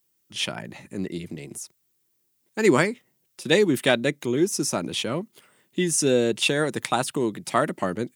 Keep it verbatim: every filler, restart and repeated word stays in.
shine in the evenings. Anyway, today we've got Nick Galusis on the show. He's uh, chair of the classical guitar department